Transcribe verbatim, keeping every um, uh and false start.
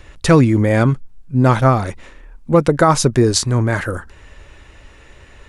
Tell you, ma'am, not I. What the gossip is, no matter.